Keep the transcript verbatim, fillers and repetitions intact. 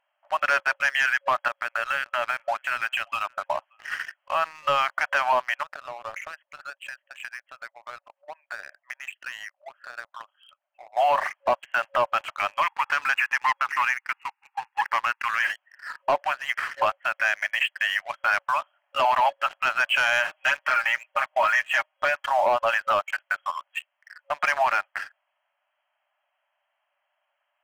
Propunere de premier din partea P N L, avem moțiune de cenzură pe masă. În câteva minute, la ora șaisprezece, este ședință de guvern unde ministrii U S R Plus vor absenta pentru că nu-l putem legitima pe Florin Câțu cu comportamentul lui abuziv față de ministrii U S R Plus. La ora optsprezece ne întâlnim în coaliție pentru a analiza aceste soluții. În primul rând,